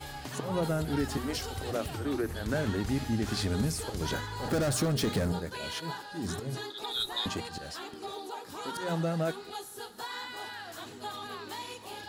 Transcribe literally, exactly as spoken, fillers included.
Sonradan üretilmiş fotoğrafları üretenlerle bir iletişimimiz olacak. Operasyon çekenlere karşı biz de çekeceğiz. Öte yandan hak